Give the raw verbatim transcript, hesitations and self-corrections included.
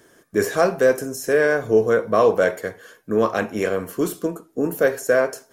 Deshalb werden sehr hohe Bauwerke nur an ihrem Fußpunkt unversehrt